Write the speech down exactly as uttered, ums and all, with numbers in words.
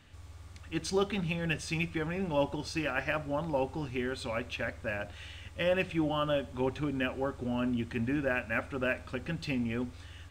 it's looking here and it's seeing if you have anything local. See, I have one local here, so I check that. And if you want to go to a network one, you can do that, and after that click continue.